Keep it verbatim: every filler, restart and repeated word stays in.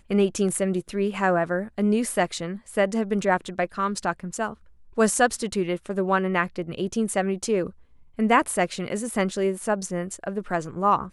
In eighteen seventy-three, however, a new section, said to have been drafted by Comstock himself, was substituted for the one enacted in eighteen seventy-two, and that section is essentially the substance of the present law.